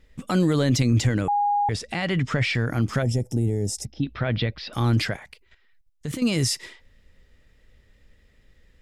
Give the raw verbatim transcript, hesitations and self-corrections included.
unrelenting turnover added pressure on project leaders to keep projects on track. The thing is,